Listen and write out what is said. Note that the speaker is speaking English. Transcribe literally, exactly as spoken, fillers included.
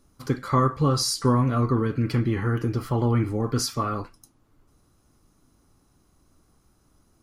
The Karplus-Strong algorithm can be heard in the following Vorbis file.